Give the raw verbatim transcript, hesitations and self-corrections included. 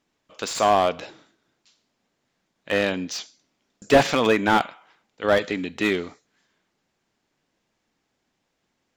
facade, and definitely not the right thing to do.